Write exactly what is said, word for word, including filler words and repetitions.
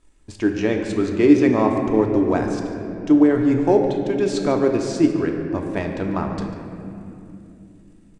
Mister Jenks was gazing off toward the west, to where he hoped to discover the secret of Phantom Mountain.